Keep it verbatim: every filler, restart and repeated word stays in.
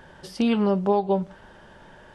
Silno Bogom